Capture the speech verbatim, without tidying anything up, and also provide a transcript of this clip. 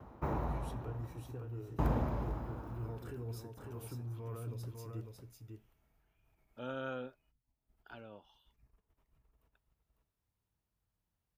Je sais pas, je sais pas de, de, de rentrer dans, cette, dans ce mouvement-là, dans cette idée, dans cette idée. Euh, alors,